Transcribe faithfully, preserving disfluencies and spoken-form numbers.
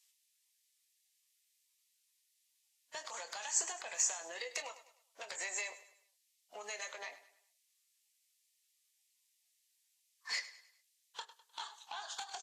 なんかほらガラスだからさ、濡れてもなんか全然問題なくない？